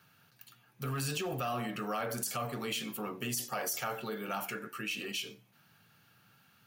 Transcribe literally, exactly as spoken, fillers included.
The residual value derives its calculation from a base price calculated after depreciation.